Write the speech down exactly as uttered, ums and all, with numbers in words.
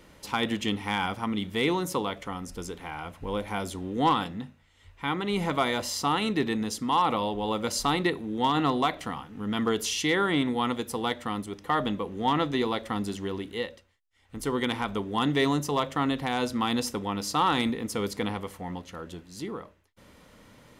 does hydrogen have? How many valence electrons does it have? Well, it has one. How many have I assigned it in this model? Well, I've assigned it one electron. Remember, it's sharing one of its electrons with carbon, but one of the electrons is really it. And so we're going to have the one valence electron it has minus the one assigned, and so it's going to have a formal charge of zero.